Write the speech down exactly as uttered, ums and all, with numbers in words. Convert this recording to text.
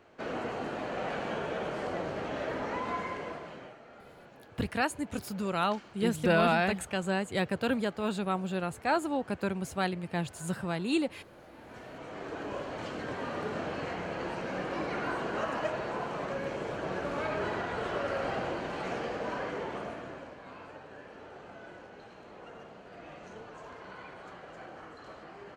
Прекрасный процедурал, если да. можно так сказать, и о котором я тоже вам уже рассказывала, который мы с Валей, мне кажется, захвалили.